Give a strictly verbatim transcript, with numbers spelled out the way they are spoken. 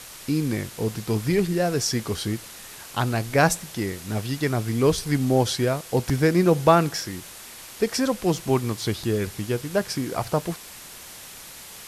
είναι ότι το δύο χιλιάδες είκοσι αναγκάστηκε να βγει και να δηλώσει δημόσια ότι δεν είναι ο Banksy. Δεν ξέρω πώς μπορεί να τους έχει έρθει, γιατί εντάξει, αυτά που